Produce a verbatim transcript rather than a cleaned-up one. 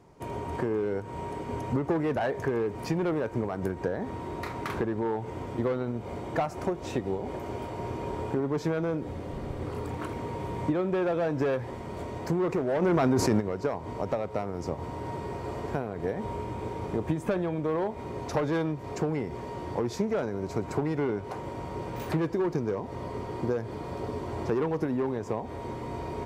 그 물고기의 날, 그 지느러미 같은 거 만들 때, 그리고 이거는 가스토치고, 여기 보시면은 이런 데다가 이제 둥그렇게 원을 만들 수 있는 거죠. 왔다 갔다 하면서 편안하게. 이거 비슷한 용도로 젖은 종이, 어 신기하네. 근데 저 종이를 굉장히 뜨거울 텐데요. 근데 자, 이런 것들을 이용해서